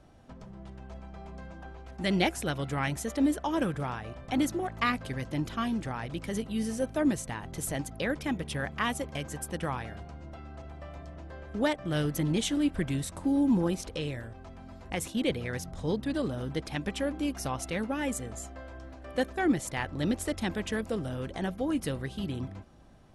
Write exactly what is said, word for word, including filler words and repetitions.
The next level drying system is auto dry and is more accurate than time dry because it uses a thermostat to sense air temperature as it exits the dryer. Wet loads initially produce cool, moist air. As heated air is pulled through the load, the temperature of the exhaust air rises. The thermostat limits the temperature of the load and avoids overheating